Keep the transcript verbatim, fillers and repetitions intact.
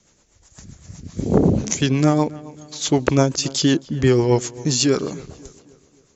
финал субнатики белов зеро